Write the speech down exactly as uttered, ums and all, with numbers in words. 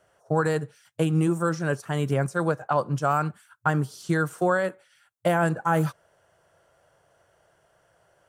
recorded a new version of Tiny Dancer with Elton John, I'm here for it. And I